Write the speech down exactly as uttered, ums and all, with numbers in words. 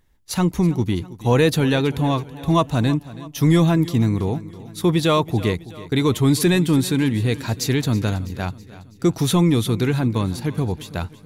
상품 구비, 거래 전략을 통합, 통합하는 중요한 기능으로 소비자와 고객, 그리고 존슨 앤 존슨을 위해 가치를 전달합니다. 그 구성 요소들을 한번 살펴봅시다.